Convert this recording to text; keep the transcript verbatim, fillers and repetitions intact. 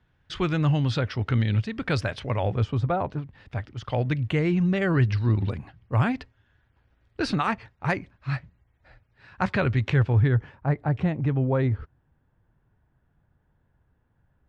within the homosexual community, because that's what all this was about. In fact, it was called the gay marriage ruling, right? Listen, I, I, I, I've got to be careful here. I, I can't give away